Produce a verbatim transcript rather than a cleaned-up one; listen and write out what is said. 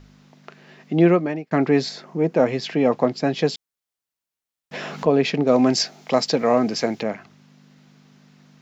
In Europe, many countries with a history of consensus coalition governments clustered around the center.